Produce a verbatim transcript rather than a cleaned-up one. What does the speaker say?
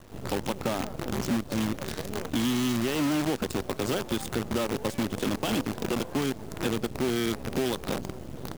колпака изнутри. И я именно его хотел показать. То есть, когда вы посмотрите на памятник, это такой, это такой колокол.